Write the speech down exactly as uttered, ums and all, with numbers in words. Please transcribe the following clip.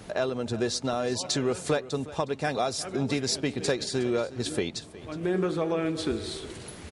element of this now is to reflect on public anger, as indeed the Speaker takes to uh, his feet. On members' allowances,